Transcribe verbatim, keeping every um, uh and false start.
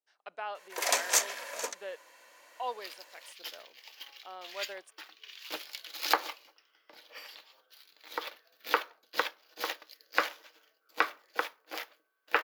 about the environment that always affects the build. Um, whether it's